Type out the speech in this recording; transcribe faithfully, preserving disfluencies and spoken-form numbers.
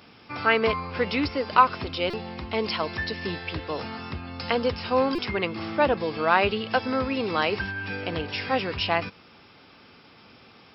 Climate produces oxygen and helps to feed people. And it's home to an incredible variety of marine life and a treasure chest